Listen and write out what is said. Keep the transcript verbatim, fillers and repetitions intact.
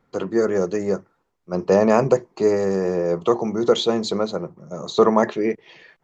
تربية رياضية. ما انت يعني عندك آه، بتوع كمبيوتر ساينس مثلا، اثروا معاك في ايه؟